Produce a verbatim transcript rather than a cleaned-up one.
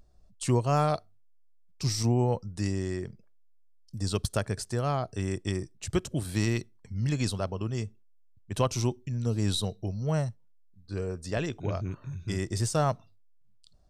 tu auras toujours des, des obstacles, et cetera. Et, et tu peux trouver mille raisons d'abandonner, mais tu auras toujours une raison au moins d'y aller, quoi. Mm-hmm, mm-hmm. Et, et c'est ça.